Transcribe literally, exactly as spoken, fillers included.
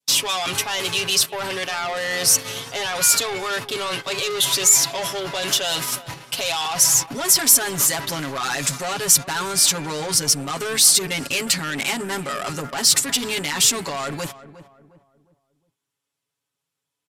while I'm trying to do these four hundred hours, and I was still working on, like, it was just a whole bunch of chaos. Once her son Zeppelin arrived, Broaddus balanced her roles as mother, student, intern, and member of the West Virginia National Guard with